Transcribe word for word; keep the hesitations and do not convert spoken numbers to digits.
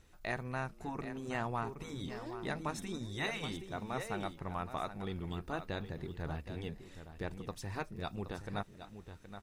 Erna Kurniawati. Yang pasti yay, karena sangat bermanfaat melindungi badan dari udara dingin biar tetap sehat, nggak mudah kena